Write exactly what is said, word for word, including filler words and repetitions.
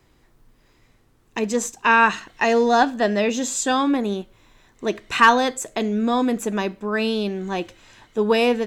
I just, ah, I love them. There's just so many, like, palettes and moments in my brain, like, the way that